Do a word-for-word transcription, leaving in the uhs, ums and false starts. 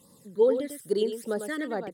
Golders green శ్మశాన వాటిక